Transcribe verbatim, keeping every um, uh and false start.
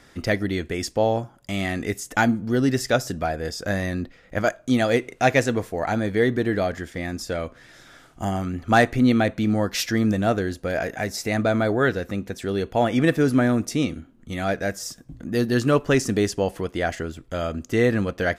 integrity of baseball, and it's I'm really disgusted by this. And if I, you know, it, like I said before, I'm a very bitter Dodger fan, so um, my opinion might be more extreme than others, but I, I stand by my words. I think that's really appalling, even if it was my own team. You know, that's there, there's no place in baseball for what the Astros um, did and what they're